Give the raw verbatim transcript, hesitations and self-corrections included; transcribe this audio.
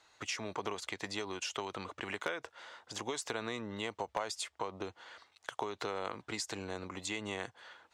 почему подростки это делают, что в этом их привлекает. С другой стороны, не попасть под какое-то пристальное наблюдение